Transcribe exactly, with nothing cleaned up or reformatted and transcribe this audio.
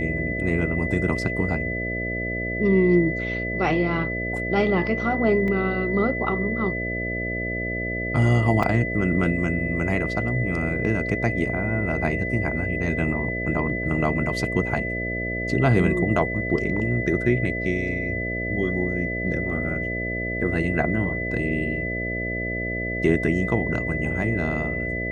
Này là lần đầu tiên tôi đọc sách của thầy. Ừ, vậy à, đây là cái thói quen ờ, mới của ông đúng không? Ờ, không phải mình mình mình mình hay đọc sách lắm, nhưng mà đấy là cái tác giả là thầy Thích Tiến Hạnh đó, thì đây là lần đầu lần đầu lần đầu mình đọc sách của thầy. Trước đó thì mình Ừ. cũng đọc cái quyển tiểu thuyết này kia vui vui để mà trong thời gian rảnh đó mà, tại vì tự tự nhiên có một đợt mình nhận thấy là